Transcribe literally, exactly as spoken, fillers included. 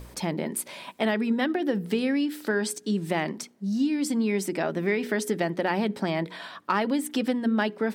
attendance. And I remember the very first event, years and years ago, the very first event that I had planned, I was given the microphone